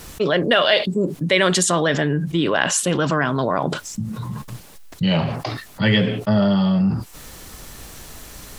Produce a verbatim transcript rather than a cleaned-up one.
England. No, it, they don't just all live in the U S. They live around the world. Yeah, I get. Um,